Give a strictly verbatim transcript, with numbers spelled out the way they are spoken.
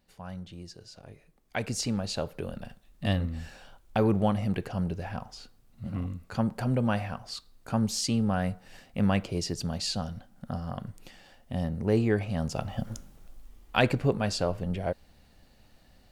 find Jesus. I, I could see myself doing that. And mm. I would want him to come to the house. You know, mm. come come to my house. Come see my, in my case, it's my son. Um, and lay your hands on him. I could put myself in Jairus.